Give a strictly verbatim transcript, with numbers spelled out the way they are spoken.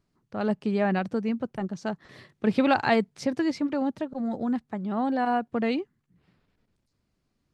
Todas las que llevan harto tiempo están casadas. Por ejemplo, hay- ¿cierto que siempre muestra como una española por ahí?